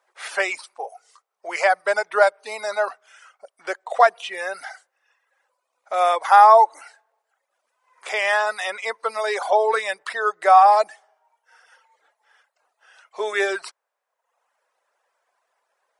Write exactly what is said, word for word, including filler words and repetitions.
faithful. We have been addressing in the question of how can an infinitely holy and pure God, who is